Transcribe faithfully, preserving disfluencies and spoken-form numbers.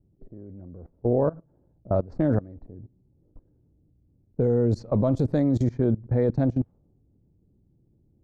to number four, uh, the snare drum etude. There's a bunch of things you should pay attention to.